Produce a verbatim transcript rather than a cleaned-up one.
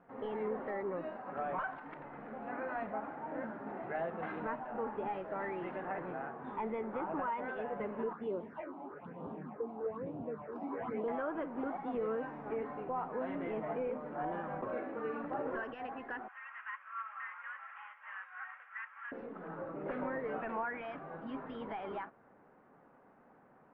Interno. Right. Vasco si ay, sorry. And then this one is the gluteus. Below the gluteus is what one is this. So again, if you cut through the vascular and the femoris, femoris, you see the iliac.